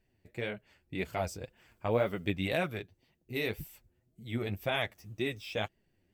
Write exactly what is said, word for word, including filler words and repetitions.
However, b'di'evid, if you in fact did shech